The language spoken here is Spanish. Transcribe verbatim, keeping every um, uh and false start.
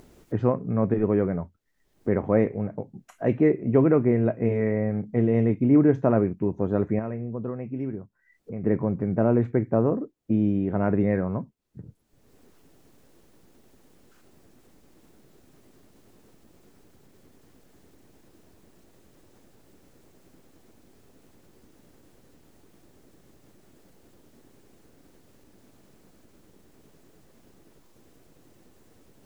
Eso no te digo yo que no. Pero, joder, una- hay que, yo creo que en, la- en- en el equilibrio está la virtud. O sea, al final hay que encontrar un equilibrio entre contentar al espectador y ganar dinero, ¿no?